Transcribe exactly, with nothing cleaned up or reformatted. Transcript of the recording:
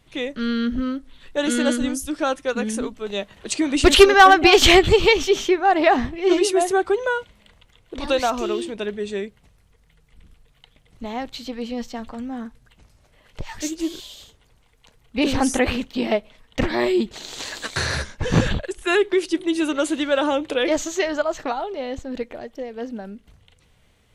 Mhm. Já když si nasadím sluchátka, tak se úplně... Počkej, my, Počkej, my máme běžet, ježišimaria. Běžíme s těma koňma? Nebo to je náhodou, už mi tady běžej. Ne, určitě běžíme s těma koňma. Běž, Hunter, chyt je. Trhej. Jste takový vtipný, že se nasadíme na Hunter. Já jsem si je vzala schválně, jsem řekla, že je vezmem.